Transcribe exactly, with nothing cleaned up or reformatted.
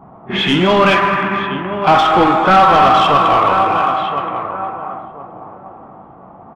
Il Signore ascoltava la sua parola.